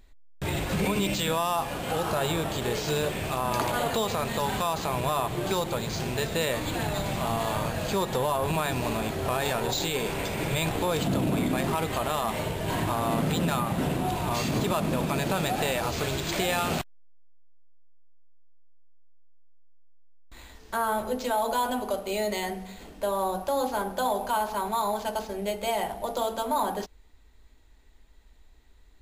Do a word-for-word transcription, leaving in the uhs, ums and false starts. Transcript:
こんにちは、太田祐樹です。あお父さんとお母さんは京都に住んでて、あ京都はうまいものいっぱいあるし、めんこい人もいっぱいはるから、あみんなあ気張ってお金貯めて遊びに来てや。あうちは小川信子っていうねんと、お父さんとお母さんは大阪住んでて、弟も私